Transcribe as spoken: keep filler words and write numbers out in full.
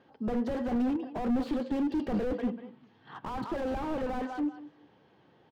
बंजर जमीन और मुशरिकीन की कब्रें थी। आप सल्लल्लाहु अलैहि वसल्लम